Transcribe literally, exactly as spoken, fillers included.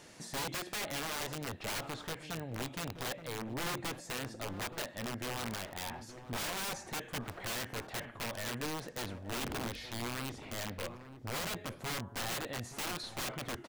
See, just by analyzing the job description, we can get a really good sense of what the interviewer might ask. My last tip for preparing for technical interviews is read the Machinery's Handbook. Read it before bed instead of swiping through